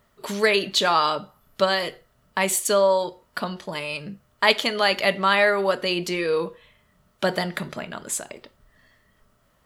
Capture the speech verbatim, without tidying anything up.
great job, but I still complain. I can, like, admire what they do, but then complain on the side.